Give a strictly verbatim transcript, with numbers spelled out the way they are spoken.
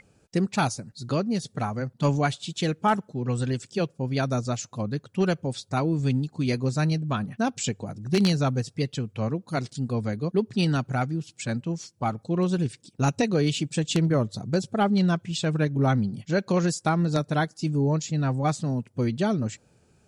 Tymczasem, zgodnie z prawem, to właściciel parku rozrywki odpowiada za szkody, które powstały w wyniku jego zaniedbania. Na przykład, gdy nie zabezpieczył toru kartingowego lub nie naprawił sprzętu w parku rozrywki. Dlatego jeśli przedsiębiorca bezprawnie napisze w regulaminie, że korzystamy z atrakcji wyłącznie na własną odpowiedzialność,